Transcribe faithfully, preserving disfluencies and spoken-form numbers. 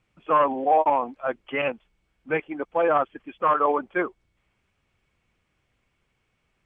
are long against making the playoffs if you start oh and two.